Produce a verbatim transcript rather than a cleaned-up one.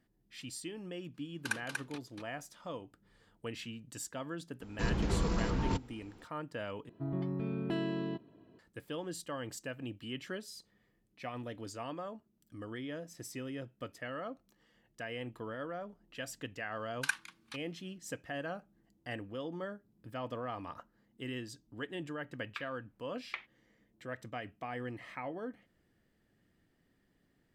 She soon may be the Madrigal's last hope when she discovers that the magic surrounding the Encanto... The film is starring Stephanie Beatriz, John Leguizamo, Maria Cecilia Botero, Diane Guerrero, Jessica Darrow, Angie Cepeda, and Wilmer Valderrama. It is written and directed by Jared Bush, directed by Byron Howard,